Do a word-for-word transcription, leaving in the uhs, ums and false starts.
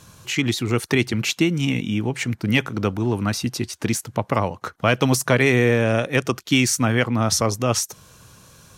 Учились уже в третьем чтении, и, в общем-то, некогда было вносить эти триста поправок. Поэтому, скорее, этот кейс, наверное, создаст